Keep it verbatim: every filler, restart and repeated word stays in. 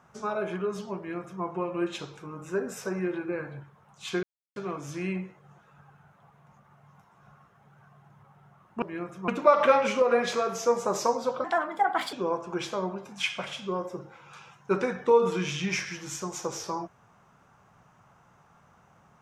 Maravilhoso momento, uma boa noite a todos. É isso aí, Arilene. Chega no finalzinho. Momento, muito bacana os Lorentes lá de Sensação, mas eu cantava muito na parte do alto, eu gostava muito desse parte do alto. Eu tenho todos os discos de Sensação.